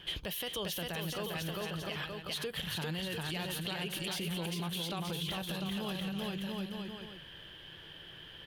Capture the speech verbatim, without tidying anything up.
Bij Vettel is dat uiteindelijk ook, ook, ook, ja, ook een stuk gegaan. En het, ja, het, ja, ik, ik zie bijvoorbeeld Max Verstappen, die gaat er nooit, nooit, nooit, nooit.